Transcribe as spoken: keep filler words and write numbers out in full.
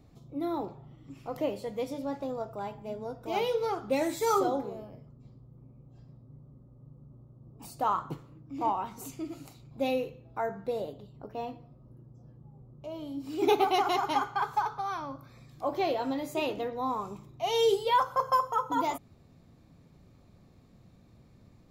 No. Okay, so this is what they look like. They look they like... They look they're so, so good. Stop. Pause. They are big, okay? Hey, yo. Okay, I'm gonna say they're long. Hey, yo. That's